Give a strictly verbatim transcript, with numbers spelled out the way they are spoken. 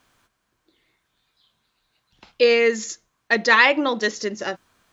is a diagonal distance of